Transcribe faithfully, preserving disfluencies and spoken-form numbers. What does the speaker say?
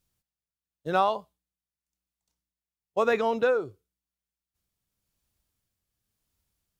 You know? What are they going to do?